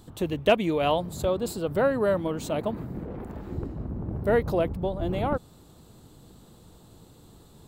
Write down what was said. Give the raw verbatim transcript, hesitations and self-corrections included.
to the W L. So this is a very rare motorcycle, very collectible, and they are